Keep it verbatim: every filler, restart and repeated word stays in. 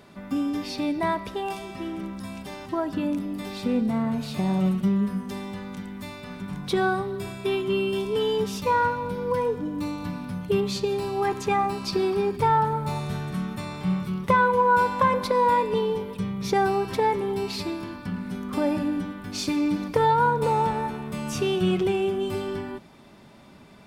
你是那片云，我愿是那小云，终日与你相偎依，于是我将知道，当我伴着你守着你时，会是多么凄厉。